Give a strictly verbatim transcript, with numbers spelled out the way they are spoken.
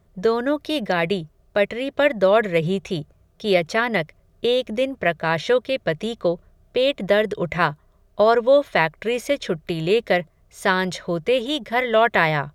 दोनों की गाडी, पटरी पर दौड़ रही थी, कि अचानक, एक दिन प्रकाशो के पति को, पेट दर्द उठा, और वो फ़ैक्ट्री से छुट्टी लेकर, सांझ होते ही घर लौट आया